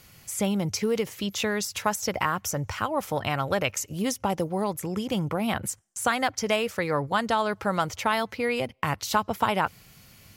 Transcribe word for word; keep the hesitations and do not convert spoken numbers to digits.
Same intuitive features, trusted apps, and powerful analytics used by the world's leading brands. Sign up today for your one dollar per month trial period at Shopify dot com.